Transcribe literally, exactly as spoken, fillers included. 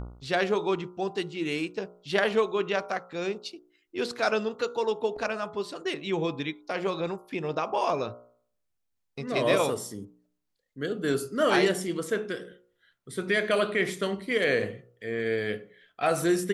já jogou de ponta direita, já jogou de atacante, e os caras nunca colocou o cara na posição dele. E o Rodrigo tá jogando o fino da bola. Entendeu? Nossa, sim. Meu Deus. Não, Aí... e assim, você tem, você tem aquela questão que é, é... às vezes tem